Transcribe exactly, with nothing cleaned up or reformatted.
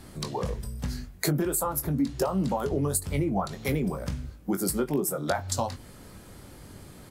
in the world. Computer science can be done by almost anyone, anywhere, with as little as a laptop